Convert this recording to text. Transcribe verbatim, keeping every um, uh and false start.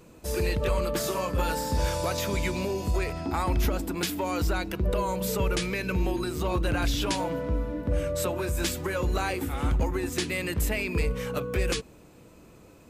And it don't absorb us. Watch who you move with. I don't trust them as far as I can throw them. So the minimal is all that I show them. So is this real life or is it entertainment? A bit of